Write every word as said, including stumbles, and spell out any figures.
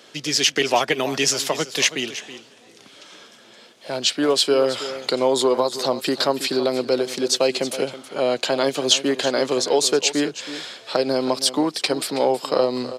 Wie dieses Spiel wahrgenommen, dieses verrückte Spiel? Ja, ein Spiel, was wir genauso erwartet haben. Viel Kampf, viele lange Bälle, viele Zweikämpfe. Äh, kein einfaches Spiel, kein einfaches Auswärtsspiel. Heidenheim macht's gut, kämpfen auch ähm,